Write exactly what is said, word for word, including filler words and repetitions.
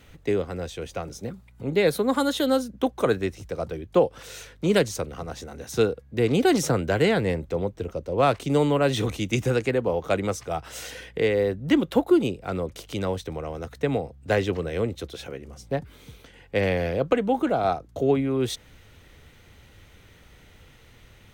っていう話をしたんですね。でその話はなぜどっから出てきたかというと、ニラジさんの話なんです。でニラジさん誰やねんって思ってる方は昨日のラジオを聞いていただければ分かりますが、えー、でも特にあの聞き直してもらわなくても大丈夫なようにちょっと喋りますね。えー、やっぱり僕らこういう